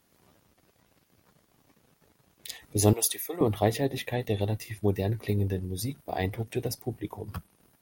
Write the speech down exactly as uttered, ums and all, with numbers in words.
Besonders die Fülle und Reichhaltigkeit der relativ modern klingenden Musik beeindruckte das Publikum.